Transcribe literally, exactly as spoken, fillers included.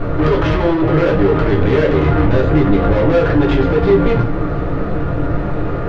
Ток-шоу «Радио Крым Реалии» на средних волнах на частоте